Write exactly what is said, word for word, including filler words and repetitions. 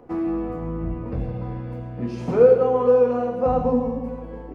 Les cheveux dans le lavabo,